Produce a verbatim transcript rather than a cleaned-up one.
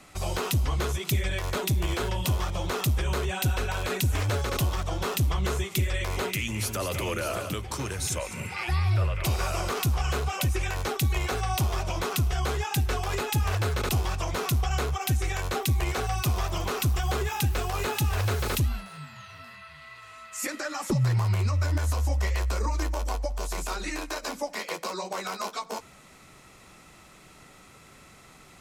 Toma, mami, si quieres conmigo. Toma, toma, te voy a dar la agresivo. Toma, toma, mami, si quieres conmigo. Instaladora Le Corazon. Instaladora. Siente el azote, mami, no te me sofoque. Esto es rudo y poco a poco, sin salir de tu enfoque. Esto lo baila no capo.